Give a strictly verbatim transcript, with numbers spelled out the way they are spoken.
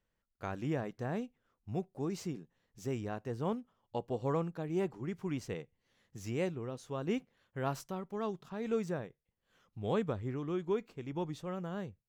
কালি আইতাই মোক কৈছিল যে ইয়াত এজন অপহৰণকাৰীয়ে ঘূৰি ফুৰিছে যিয়ে ল'ৰা-ছোৱালীক ৰাস্তাৰ পৰা উঠাই লৈ যায়। মই বাহিৰলৈ গৈ খেলিব বিচৰা নাই।